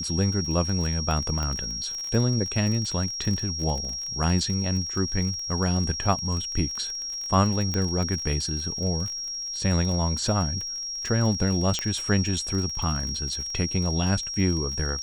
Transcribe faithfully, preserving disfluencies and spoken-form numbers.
lingered lovingly about the mountains, filling the canyons like tinted wool, rising and drooping around the topmost peaks, fondling their rugged bases, or, sailing alongside, trailed their lustrous fringes through the pines as if taking a last view of their